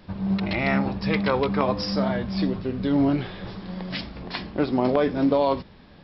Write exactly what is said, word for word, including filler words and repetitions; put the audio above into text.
And we'll take a look outside, see what they're doing. There's my lightning dog.